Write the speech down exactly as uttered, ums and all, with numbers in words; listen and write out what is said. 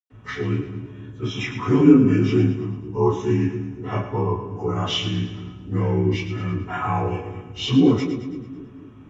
Actually, this is really amazing, earthy, pepper, grassy nose and palate, similar to